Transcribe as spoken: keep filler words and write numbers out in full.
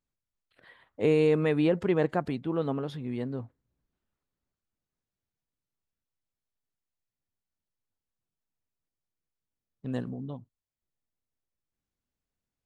Eh, me vi el primer capítulo, no me lo seguí viendo. En el mundo.